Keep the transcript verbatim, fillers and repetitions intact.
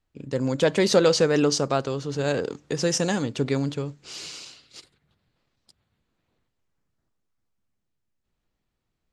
del muchacho y solo se ven los zapatos. O sea, esa escena me choqueó mucho.